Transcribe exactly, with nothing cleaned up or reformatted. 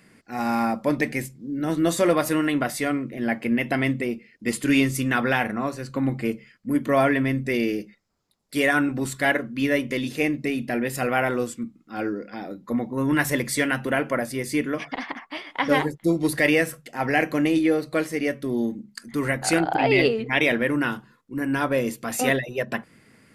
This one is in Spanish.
Ah, ponte que es- no, no solo va a ser una invasión en la que netamente destruyen sin hablar, ¿no? O sea, es como que muy probablemente quieran buscar vida inteligente y tal vez salvar a los, al- a- como con una selección natural, por así decirlo. Ajá. Entonces, ¿tú buscarías hablar con ellos? ¿Cuál sería tu, tu reacción primer- Ay, primaria al ver una, una nave espacial ahí atacando?